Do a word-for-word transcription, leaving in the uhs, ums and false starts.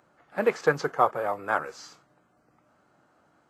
and Extensocarpe ulnaris.